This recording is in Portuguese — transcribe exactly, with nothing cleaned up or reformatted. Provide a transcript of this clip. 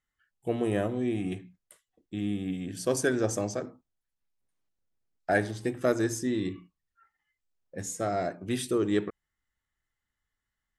comunhão e, e socialização, sabe? A gente tem que fazer esse, essa vistoria. pra-